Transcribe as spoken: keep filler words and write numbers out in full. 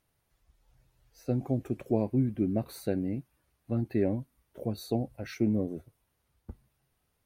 cinquante-trois rue de Marsanais, vingt et un, trois cents à Chenôve